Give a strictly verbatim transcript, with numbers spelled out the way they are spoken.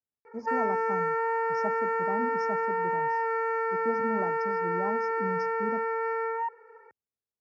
És l'elefant, que s'ha fet gran i s'ha fet gras, i té esmolatges ullals i inspira por.